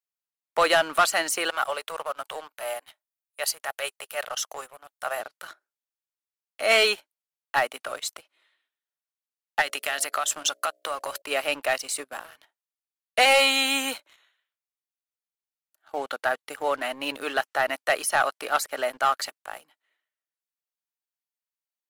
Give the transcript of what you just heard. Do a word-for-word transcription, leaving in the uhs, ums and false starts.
Pojan vasen silmä oli turvonnut umpeen ja sitä peitti kerros kuivunutta verta. Ei, äiti toisti. Äiti käänsi kasvonsa kattoa kohti ja henkäisi syvään. Ei! Huuto täytti huoneen niin yllättäen, että isä otti askeleen taaksepäin.